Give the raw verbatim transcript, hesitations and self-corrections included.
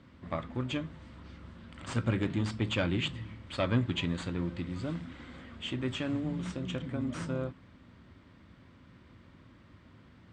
parcurgem, să pregătim specialiști, să avem cu cine să le utilizăm și de ce nu să încercăm să